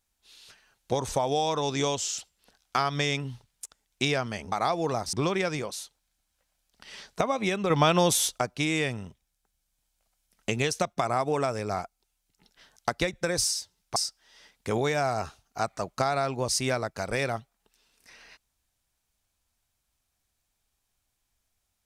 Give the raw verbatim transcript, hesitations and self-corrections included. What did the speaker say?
Por favor, oh Dios, amén y amén. Parábolas, gloria a Dios. Estaba viendo, hermanos, aquí en, en esta parábola de la... Aquí hay tres que voy a, a tocar algo así a la carrera.